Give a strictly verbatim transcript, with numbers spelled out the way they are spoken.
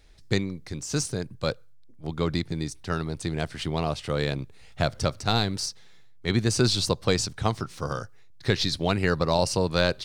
been consistent, but will go deep in these tournaments even after she won Australia and have tough times. Maybe this is just a place of comfort for her because she's won here, but also that